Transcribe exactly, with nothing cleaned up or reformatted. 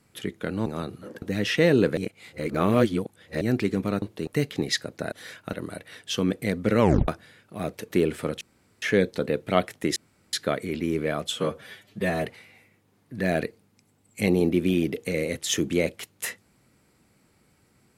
uttrycker något annat. Det här själv är, ja, jo, är egentligen bara tekniska termer som är bra att till för att sköta det praktiska i livet, alltså där, där en individ är ett subjekt